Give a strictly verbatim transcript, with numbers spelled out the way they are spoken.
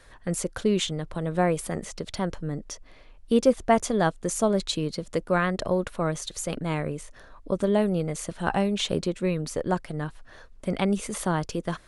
and seclusion upon a very sensitive temperament. Edith better loved the solitude of the grand old forest of Saint Mary's, or the loneliness of her own shaded rooms at Luckenough, than any society the